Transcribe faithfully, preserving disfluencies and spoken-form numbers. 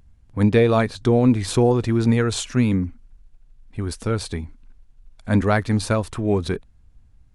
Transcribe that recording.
When daylight dawned, he saw that he was near a stream. He was thirsty, and dragged himself towards it.